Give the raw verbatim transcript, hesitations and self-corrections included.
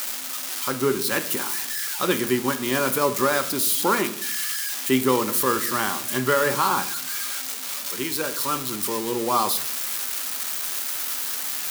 How good is that guy? I think if he went in the N F L draft this spring, he'd go in the first round and very high. But he's at Clemson for a little while.